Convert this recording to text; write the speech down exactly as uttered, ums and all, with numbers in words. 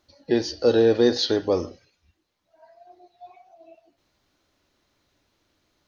is irreversible.